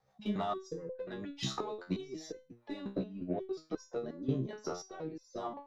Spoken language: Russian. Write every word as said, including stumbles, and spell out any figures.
финансово-экономического кризиса и темпы его распространения заставили самых